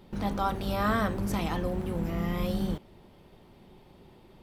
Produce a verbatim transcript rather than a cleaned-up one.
แต่ตอนเนี้ยมึงใส่อารมณ์อยู่ไง